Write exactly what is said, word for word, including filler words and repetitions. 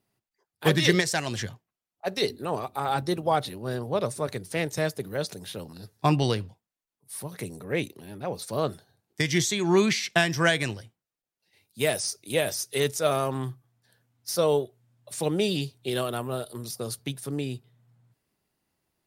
Or I did, did you miss out on the show? I did. No, I, I did watch it. Man, what a fucking fantastic wrestling show, man. Unbelievable. Fucking great, man. That was fun. Did you see Roosh and Dragon Lee? Yes, yes. It's um. So for me, you know, and I'm gonna, I'm just gonna speak for me.